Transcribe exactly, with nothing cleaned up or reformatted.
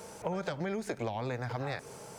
โอ้แต่ไม่รู้สึกร้อนเลยนะครับเนี่ย